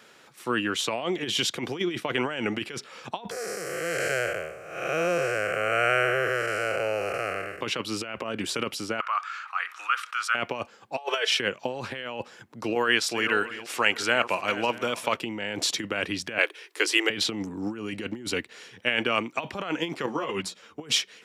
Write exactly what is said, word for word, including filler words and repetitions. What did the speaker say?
for your song is just completely fucking random, because I'll push-ups a Zappa, I do sit-ups a Zappa, I lift the Zappa, all that shit. All hail glorious leader Frank Zappa. I love that fucking man. It's too bad he's dead, because he made some really good music. And um, I'll put on Inca Roads, which